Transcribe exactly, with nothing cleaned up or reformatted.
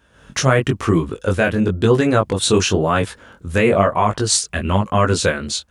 try to prove that in the building up of social life, they are artists and not artisans.